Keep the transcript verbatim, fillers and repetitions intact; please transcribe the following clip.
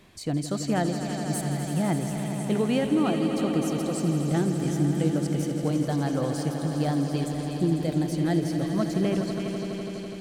sociales y salariales. El gobierno ha dicho que si estos inmigrantes, entre los que se cuentan a los estudiantes internacionales y los mochileros,